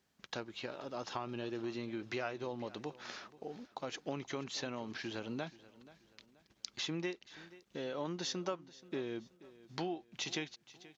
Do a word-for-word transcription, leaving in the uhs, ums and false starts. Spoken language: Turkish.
tabii ki tahmin edebileceğin gibi bir ayda olmadı bu. Kaç on iki on üç sene olmuş üzerinden. Şimdi e, onun dışında e, bu çiçek